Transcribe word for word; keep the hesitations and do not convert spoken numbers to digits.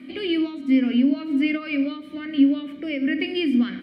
to u of zero. u of zero, u of one, u of two, everything is one.